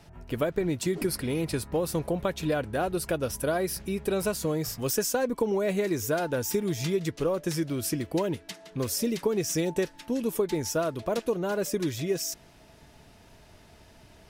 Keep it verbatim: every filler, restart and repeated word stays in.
que vai permitir que os clientes possam compartilhar dados cadastrais e transações. Você sabe como é realizada a cirurgia de prótese do silicone? No Silicone Center, tudo foi pensado para tornar as cirurgias